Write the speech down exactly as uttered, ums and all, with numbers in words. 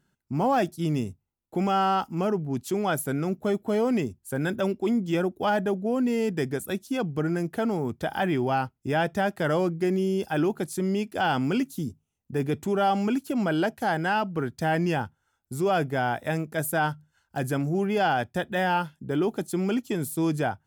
mawaƙi ne kuma marubucin wasannin kwaikwayo ne, sannan ɗan ƙungiyar ƙwadago ne daga tsakiyar birnin Kano ta Arewa. Ya taka rawar gani a lokacin miƙa mulki daga Turawan mulkin mallaka na Birtaniya zuwa ga ‘yan ƙasa a Jamhuriya ta ɗaya da lokacin mulkin soja